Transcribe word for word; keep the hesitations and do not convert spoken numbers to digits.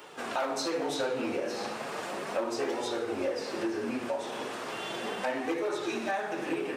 I would say most certainly yes. I would say most certainly yes. It is indeed possible. And because we have the great